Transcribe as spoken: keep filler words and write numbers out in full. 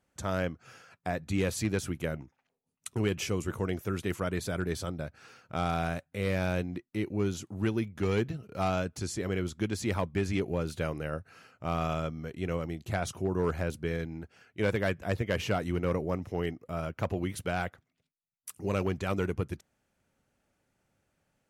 time at D S C this weekend. We had shows recording Thursday, Friday, Saturday, Sunday. Uh, and it was really good, uh, to see. I mean, it was good to see how busy it was down there. Um, you know, I mean, Cass Corridor has been, you know, I think I, I think I shot you a note at one point, uh, a couple weeks back when I went down there to put the